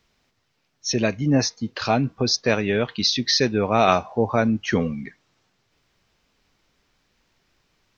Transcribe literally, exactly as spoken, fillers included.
C'est la dynastie Tran postérieure qui succèdera à Hohan Cheong.